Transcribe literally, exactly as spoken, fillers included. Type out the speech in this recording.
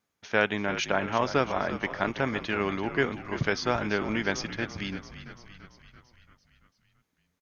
Ferdinand Steinhauser war ein bekannter Meteorologe und Professor an der Universität Wien.